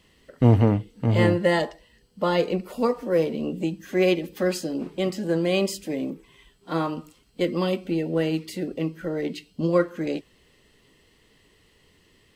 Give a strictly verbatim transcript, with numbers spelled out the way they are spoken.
Mm-hmm, mm-hmm. And that by incorporating the creative person into the mainstream, um, it might be a way to encourage more creativity.